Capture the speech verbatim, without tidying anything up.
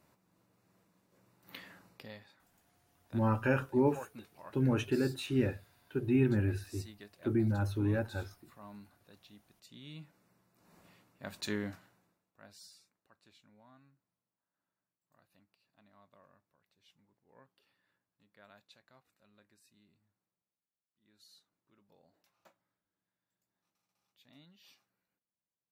اوکی. محقق گفت تو مشکلت چیه؟ تو دیر میرسی. تو بی مسئولیت هستی. You have to press partition one, or I think any other partition would work. You gotta check off the legacy use bootable change.